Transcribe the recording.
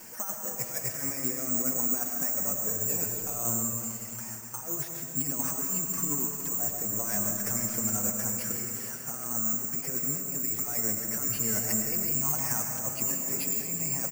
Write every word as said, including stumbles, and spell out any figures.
process, if I may, you know, and one, one last thing about this. Yeah. Um, I was, you know, how do you prove domestic violence coming from another country? Um, because many of these migrants come here and they may not have documentation. They may have